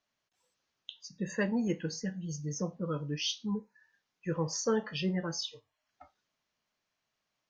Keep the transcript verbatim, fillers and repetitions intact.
Cette famille est au service des empereurs de Chine durant cinq générations.